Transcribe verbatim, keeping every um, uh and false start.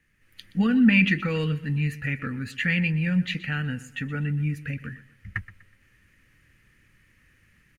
One major goal of the newspaper was training young Chicanas to run a newspaper.